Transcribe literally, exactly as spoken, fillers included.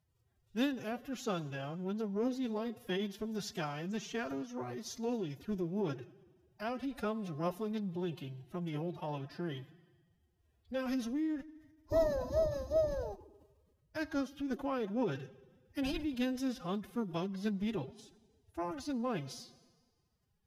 Then, after sundown, when the rosy light fades from the sky and the shadows rise slowly through the wood, out he comes ruffling and blinking from the old hollow tree. Now his weird hoo-hoo-hoo echoes through the quiet wood, and he begins his hunt for bugs and beetles, frogs and mice.